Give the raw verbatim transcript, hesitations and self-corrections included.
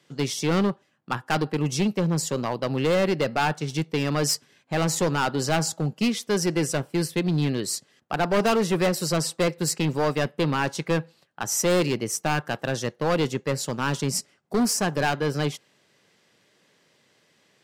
deste ano, marcado pelo Dia Internacional da Mulher e debates de temas relacionados às conquistas e desafios femininos. Para abordar os diversos aspectos que envolvem a temática, a série destaca a trajetória de personagens consagradas na história